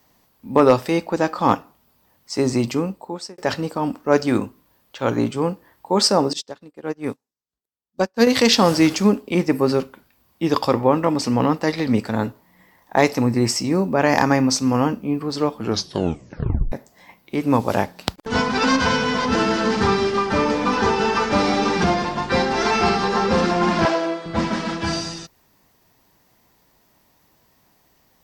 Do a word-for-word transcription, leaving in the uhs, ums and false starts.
مدافع کودکان. سیزده جون کورس تکنیک رادیو. چهارده جون کورس آموزش تکنیک رادیو. به تاریخ شانزده جون عید بزرگ عید قربان را مسلمانان تجلیل می کنند. آیت مدیر سیو برای همه مسلمانان این روز را خجسته عید مبارک.